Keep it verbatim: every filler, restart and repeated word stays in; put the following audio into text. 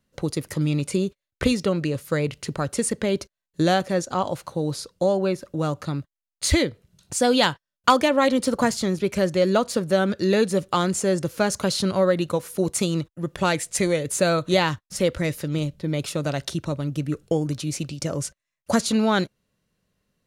supportive community. Please don't be afraid to participate. Lurkers are, of course, always welcome too. So yeah, I'll get right into the questions because there are lots of them, loads of answers. The first question already got fourteen replies to it. So yeah, say a prayer for me to make sure that I keep up and give you all the juicy details. Question one.